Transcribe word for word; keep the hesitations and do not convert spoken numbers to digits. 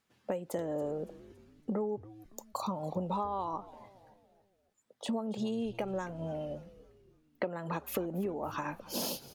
ไปเจอรูปของคุณพ่อช่วงที่กำลังกำลังพักฟื้นอยู่อะค่ะ